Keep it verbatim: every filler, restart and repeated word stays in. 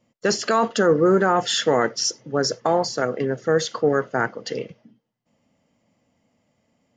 The sculptor Rudolf Schwarz was also in the first core faculty.